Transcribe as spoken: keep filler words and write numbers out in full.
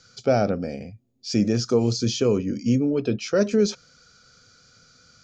Spider-Man. See, this goes to show you, even with the treacherous